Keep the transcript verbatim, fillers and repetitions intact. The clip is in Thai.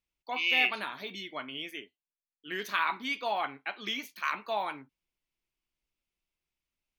ก็แก้ปัญหาให้ดีกว่านี้สิหรือถามพี่ก่อน at least ถามก่อน